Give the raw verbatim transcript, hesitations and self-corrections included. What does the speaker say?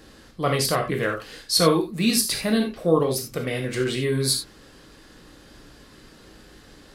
Let me stop you there. So these tenant portals that the managers use,